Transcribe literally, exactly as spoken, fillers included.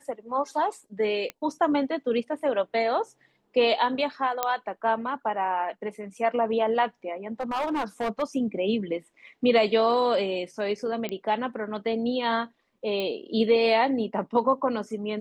hermosas de justamente turistas europeos que han viajado a Atacama para presenciar la Vía Láctea y han tomado unas fotos increíbles. Mira, yo eh, soy sudamericana, pero no tenía eh, idea ni tampoco conocimiento